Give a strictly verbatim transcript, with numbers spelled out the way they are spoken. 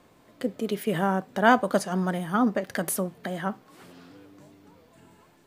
كديري فيها التراب وكتعمريها ومن بعد كتزوقيها.